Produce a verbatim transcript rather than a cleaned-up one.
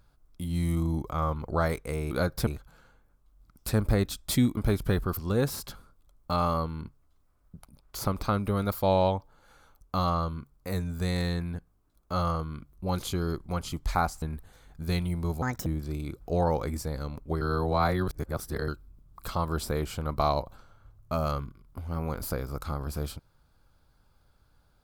you um, write a, a ten page, two page paper list um, sometime during the fall. Um, and then um, once you're once you pass, then then you move on to the oral exam, where while you're with their conversation about um, I wouldn't say it's a conversation.